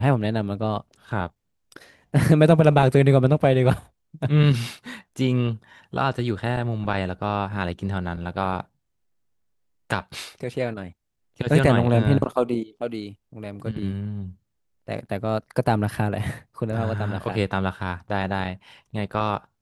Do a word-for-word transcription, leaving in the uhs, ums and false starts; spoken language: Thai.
ให้ผมแนะนำมันก็ ครับ ไม่ต้องไปลำบากตัวเองดีกว่ามันต้องไปดีกว่า อืมจริงเราอาจจะอยู่แค่มุมไบแล้วก็หาอะไรกินเท่านั้นแล้วก็กลับ เที่ยวเที่ยวหน่อยเที่ยวเที่ยวเอ้ยแต่หน่อยเออโรงแรมที่นู่นเขาดีเขาดีโรงแรมก็อืดีมแต่แต่ก็ก็ตามราคาแหละคุณอ่าภาพก็ตามราคาโอเคตามราคาได้ได้ไงก็